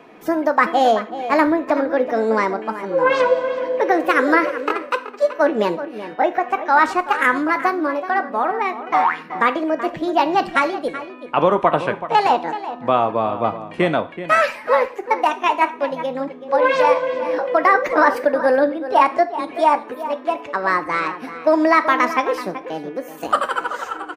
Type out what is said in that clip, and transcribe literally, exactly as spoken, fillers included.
পছন্দ বাহে আলা মুই কেমন করি কোন নয় আমার পছন্দ ওই কইছে আম্মা কি করবেন ওই কথা কওয়ার সাথে আম্মা জান মনে করে বড় একটা বাড়ির মধ্যে ফ্রিজ আনিয়ে ঢালি দিবে আবারও পাটা শাক বাহ বাহ বাহ খেয়ে নাও দেখাই দাঁত পড়ে গেল পয়সা ওটাও খাওয়া শুরু করলো কিন্তু এত তিতে আর খাওয়া যায় কমলা পাটা শাকের সত্যি বুঝছে